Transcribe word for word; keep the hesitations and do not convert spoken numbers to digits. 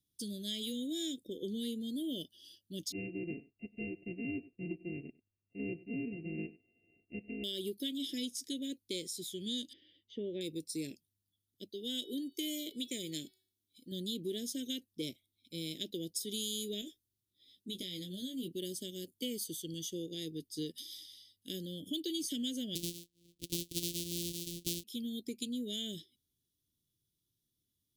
その内容はこう重いものを持ち床に這いつくばって進む障害物や、あとは運転みたいなのにぶら下がって、えー、あとは釣り輪みたいなものにぶら下がって進む障害物、あの本当に様々な機能的には